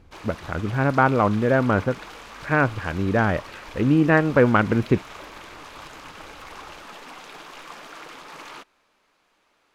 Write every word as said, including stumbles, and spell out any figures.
แบบ สามจุดห้า ถ้าบ้านเราได้มาสักห้าสถานีได้ไอ้นี่นั่งไปประมาณเป็นสิบ